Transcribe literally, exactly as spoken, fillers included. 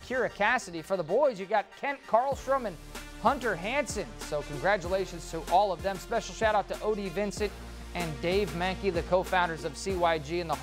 Kira Cassidy. For the boys, you got Kent Karlstrom and Hunter Hansen. So congratulations to all of them. Special shout out to Odie Vincent and Dave Mankey, the co-founders of C Y G and the